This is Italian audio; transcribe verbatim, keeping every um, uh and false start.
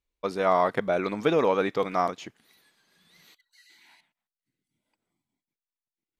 cose, ah, che bello, non vedo l'ora di tornarci.